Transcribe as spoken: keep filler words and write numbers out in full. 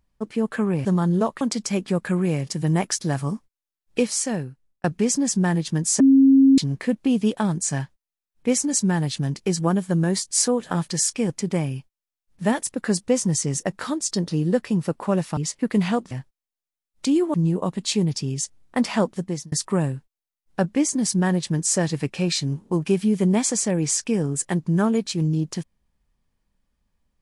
help your career them unlock want to take your career to the next level? If so, a business management certification could be the answer. Business management is one of the most sought-after skills today. That's because businesses are constantly looking for qualifiers who can help them. Do you want new opportunities and help the business grow? A business management certification will give you the necessary skills and knowledge you need to